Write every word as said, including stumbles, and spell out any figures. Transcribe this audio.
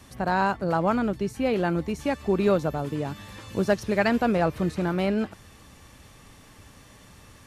Estarà la bona notícia i la notícia curiosa del dia. Us explicarem també el funcionament